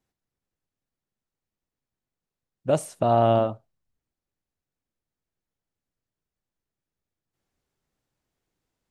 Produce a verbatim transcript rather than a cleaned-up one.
بس ف